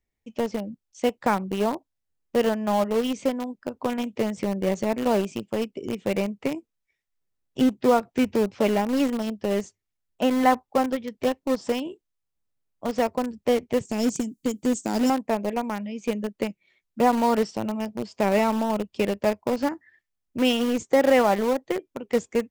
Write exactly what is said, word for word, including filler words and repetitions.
situación se cambió, pero no lo hice nunca con la intención de hacerlo, ahí sí fue diferente y tu actitud fue la misma. Entonces, en la, cuando yo te acusé, o sea, cuando te, te estaba diciendo, te, te estaba levantando la mano diciéndote, ve amor, esto no me gusta, ve amor, quiero tal cosa, me dijiste revalúate porque es que